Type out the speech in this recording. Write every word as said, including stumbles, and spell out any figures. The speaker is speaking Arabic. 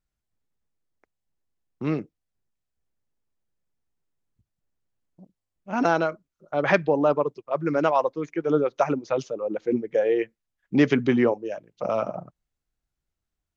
امم انا انا انا بحب والله برضه قبل ما انام على طول كده لازم افتح لي مسلسل ولا فيلم كده ايه، نقفل باليوم يعني ف